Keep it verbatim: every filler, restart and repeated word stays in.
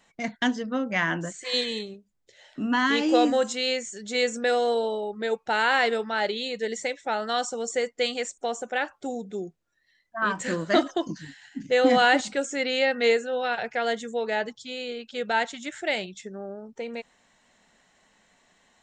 advogada. Sim. E como Mas diz, diz meu, meu pai, meu marido, ele sempre fala: Nossa, você tem resposta para tudo. Então, exato, verdade. eu acho que eu seria mesmo a- aquela advogada que, que bate de frente, não tem medo.